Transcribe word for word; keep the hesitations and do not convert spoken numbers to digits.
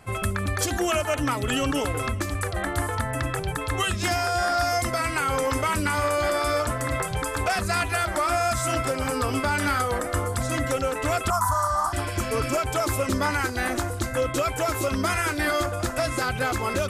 Chukula but Mauri Yondo. Banao, banao. Bazada boss, Sunkono, banao. Sunkono, Toto, Toto from Banane, Toto from Banane. Bazada Bondo